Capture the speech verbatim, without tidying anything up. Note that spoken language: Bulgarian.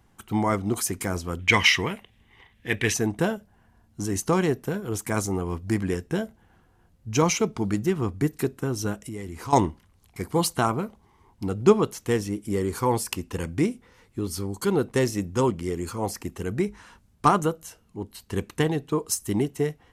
като мой внук се казва Джошуа, е песента за историята, разказана в Библията. Джошуа победи в битката за Йерихон. Какво става? Надуват тези йерихонски тръби и от звука на тези дълги йерихонски тръби падат от трептенето стените